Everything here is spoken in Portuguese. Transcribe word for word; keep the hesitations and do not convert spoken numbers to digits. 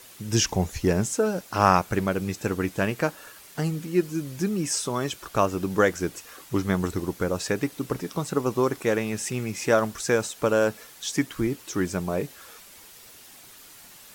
desconfiança à primeira-ministra britânica em dia de demissões por causa do Brexit. Os membros do grupo eurocético do Partido Conservador querem assim iniciar um processo para destituir Theresa May.